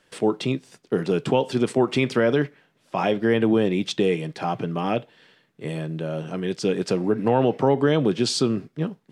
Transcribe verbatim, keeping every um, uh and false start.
fourteenth or the twelfth through the fourteenth rather, five grand to win each day in top and mod. And uh, I mean, it's a it's a normal program with just some, you know,